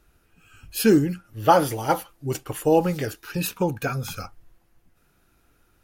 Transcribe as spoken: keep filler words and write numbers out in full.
Soon Vaslav was performing as principal dancer.